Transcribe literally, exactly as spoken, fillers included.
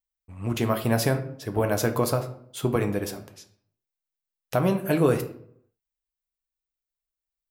mucha imaginación se pueden hacer cosas súper interesantes. También algo de